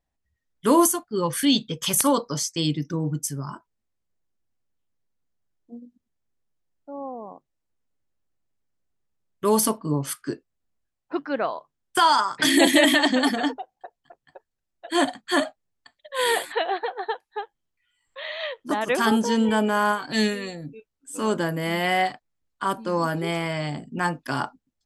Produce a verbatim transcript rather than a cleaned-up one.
ろうそくを吹いて消そうとしている動物は？うんと、ろうそくを吹く。フクロそう。ウ。ちょっとなるほ単純だどね。な。ううんん。うんそうだうんね。あとはね、なんか、